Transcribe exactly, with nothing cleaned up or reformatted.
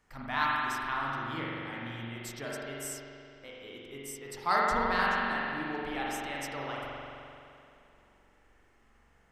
come back this calendar year. I mean, it's just, it's, it, it's, it's hard to imagine that we will be at a standstill like